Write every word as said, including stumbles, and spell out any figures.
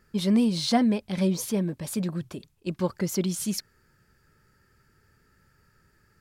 Je n'ai jamais réussi à me passer du goûter. Et pour que celui-ci soit